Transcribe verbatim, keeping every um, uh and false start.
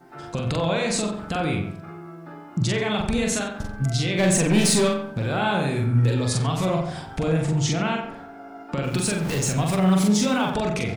Con todo eso, está bien. Llegan las piezas, llega el servicio, ¿verdad? De, de los semáforos pueden funcionar, pero entonces el semáforo no funciona. ¿Por qué?